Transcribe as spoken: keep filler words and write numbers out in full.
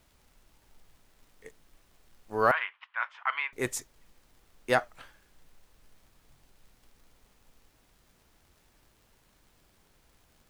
Right. That's, I mean, it's, yeah.